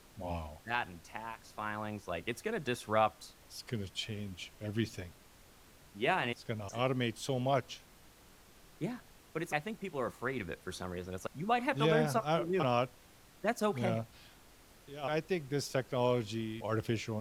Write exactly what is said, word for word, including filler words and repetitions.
Wow. That and tax filings, like it's going to disrupt. It's going to change everything. Yeah, and it's, it's going to automate so much. Yeah, but it's. I think people are afraid of it for some reason. It's like you might have to yeah, learn something I, new. Not. That's okay. Yeah. yeah, I think this technology, artificial